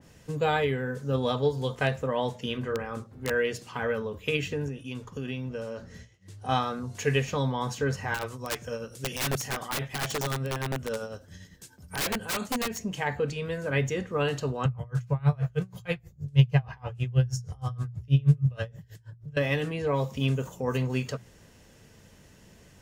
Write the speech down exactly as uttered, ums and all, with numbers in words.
guy, your the levels look like they're all themed around various pirate locations, including the um, traditional monsters have like the the imps have eye patches on them. The I haven't I don't think I've seen Cacodemons, and I did run into one Archvile. I couldn't quite make out how he was um, themed, but the enemies are all themed accordingly to